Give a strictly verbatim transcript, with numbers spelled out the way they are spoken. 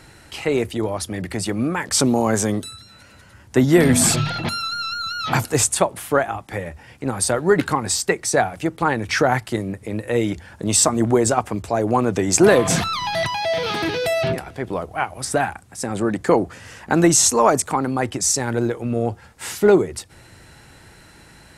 key, if you ask me, because you're maximising the use of this top fret up here. You know, so it really kind of sticks out. If you're playing a track in, in E and you suddenly whiz up and play one of these lids, you know, people are like, wow, what's that? That sounds really cool. And these slides kind of make it sound a little more fluid.